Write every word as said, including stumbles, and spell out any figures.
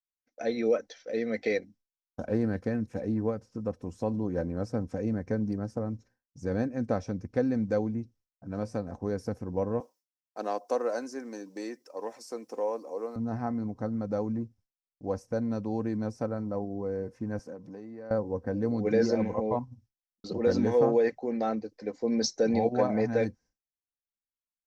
في اي وقت في اي مكان. في اي مكان في اي وقت تقدر توصل له. يعني مثلا في اي مكان دي مثلا زمان انت عشان تتكلم دولي، انا مثلا اخويا سافر بره، انا هضطر انزل من البيت اروح السنترال اقول له انا هعمل مكالمة دولي، واستنى دوري مثلا لو في ناس قبلية واكلمه الدقيقة ولازم هو برقم ولازم مكلفة. هو يكون عند التليفون مستني وهو احنا مكالمتك.